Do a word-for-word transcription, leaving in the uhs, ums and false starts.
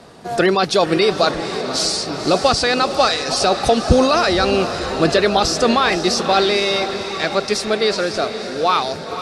Terima job ini, but lepas saya nampak Celcom pula yang menjadi mastermind di sebalik advertisement ni, saya rasa wow.